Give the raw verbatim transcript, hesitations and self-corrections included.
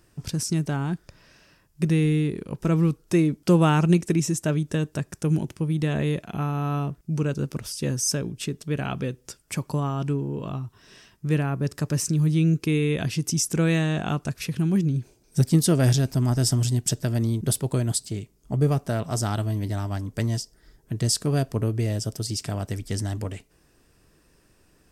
Přesně tak. Kdy opravdu ty továrny, které si stavíte, tak tomu odpovídají a budete prostě se učit vyrábět čokoládu a vyrábět kapesní hodinky a šicí stroje a tak všechno možný. Zatímco ve hře to máte samozřejmě přetavený do spokojenosti obyvatel a zároveň vydělávání peněz, v deskové podobě za to získáváte vítězné body.